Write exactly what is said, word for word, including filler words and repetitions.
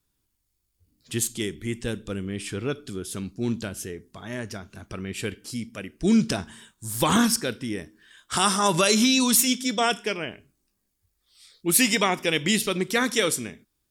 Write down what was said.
جس کے بھیتر پرمیشورتو سمپورنتا سے پایا جاتا ہے، پرمیشور کی پریپورنتا واس کرتی ہے۔ ہاں ہاں وہی اسی کی بات کر رہے ہیں، اسی کی بات کر رہے ہیں۔ بیس پد میں کیا کیا اس نے؟